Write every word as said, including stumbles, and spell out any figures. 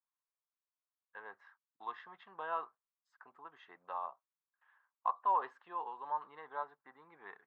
Evet. Ulaşım için bayağı sıkıntılı bir şeydi daha. Hatta o eski yol o zaman yine birazcık dediğin gibi